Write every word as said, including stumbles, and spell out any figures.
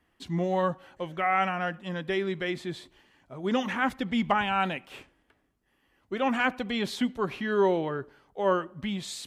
more of God on our in a daily basis. Uh, we don't have to be bionic. We don't have to be a superhero or or be